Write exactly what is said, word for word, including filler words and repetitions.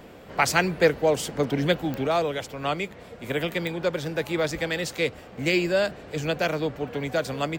passant per quals, pel turisme cultural, el gastronòmic, i crec que el que hem vingut a presentar aquí bàsicament és que Lleida és una terra d'oportunitats en l'àmbit